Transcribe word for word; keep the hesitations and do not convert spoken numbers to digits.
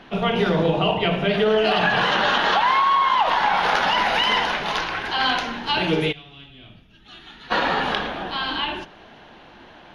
The front here will help you figure it out. um, I was, with me.